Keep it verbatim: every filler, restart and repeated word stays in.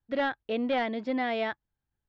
രുദ്ര എന്റെ അനുജനായ